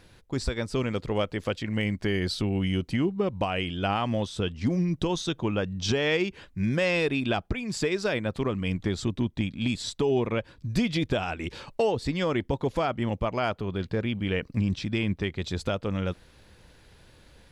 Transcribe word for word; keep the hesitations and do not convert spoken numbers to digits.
Questa canzone la trovate facilmente su YouTube, Bailamos Juntos con la J, Mary la princesa, e naturalmente su tutti gli store digitali. Oh signori, poco fa abbiamo parlato del terribile incidente che c'è stato nella